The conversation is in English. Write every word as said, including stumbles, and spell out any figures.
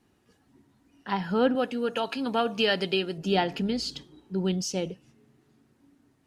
I heard what you were talking about the other day with the alchemist, the wind said.